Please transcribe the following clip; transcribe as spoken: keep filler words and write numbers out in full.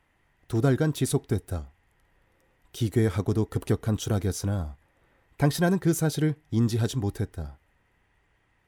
두 달간 지속됐다. 기괴하고도 급격한 추락이었으나 당신아는 그 사실을 인지하지 못했다.